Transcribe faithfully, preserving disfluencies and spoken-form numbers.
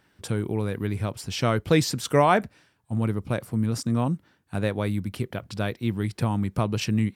too. All of that really helps the show. Please subscribe on whatever platform you're listening on. Uh, that way you'll be kept up to date every time we publish a new